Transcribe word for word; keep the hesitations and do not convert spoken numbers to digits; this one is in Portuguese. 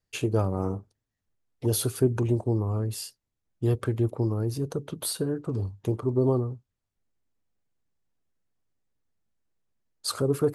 chegar lá, ia sofrer bullying com nós, ia perder com nós, ia tá tudo certo, mano. Não tem problema não. Os caras ficam